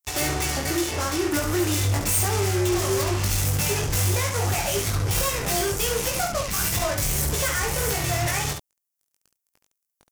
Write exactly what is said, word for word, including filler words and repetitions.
Tapi kami belum beli. So, that's okay. We can, we can, we can